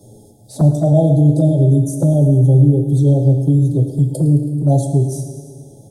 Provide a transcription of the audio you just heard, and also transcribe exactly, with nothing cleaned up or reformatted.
Son travail d'auteur est édité et valu à plusieurs reprises le prix Kurt Laßwitz.